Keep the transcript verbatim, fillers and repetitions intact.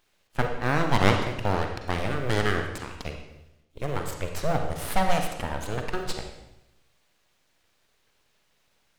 From all that I can collect by your manner of talking, you must be two of the silliest girls in the country.